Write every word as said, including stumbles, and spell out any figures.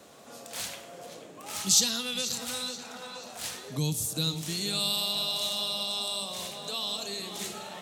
میشه همه بخونن. گفتم بیا